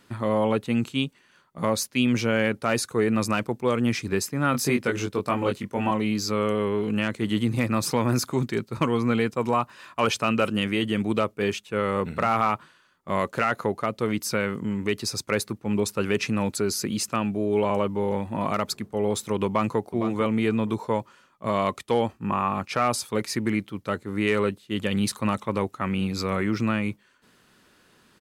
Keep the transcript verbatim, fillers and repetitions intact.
letenky s tým, že Thajsko je jedna z najpopulárnejších destinácií, takže to tam letí pomaly z nejakej dediny aj na Slovensku, tieto rôzne lietadlá, ale štandardne Viedeň, Budapešť, Praha, Krakov, Katovice, viete sa s prestupom dostať väčšinou cez Istanbul alebo Arabský poloostrov do Bangkoku, Bangkok. Veľmi jednoducho. Kto má čas, flexibilitu, tak vie letieť aj nízko nákladovkami z južnej